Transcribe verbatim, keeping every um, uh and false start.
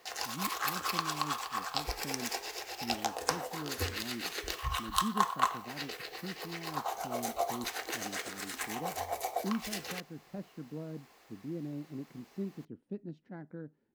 We optimize your health plan to your personal language. And I do this by providing a personalized plan based on your body's data. Inside Tracker tests your blood, your D N A, and it can sync with your fitness tracker,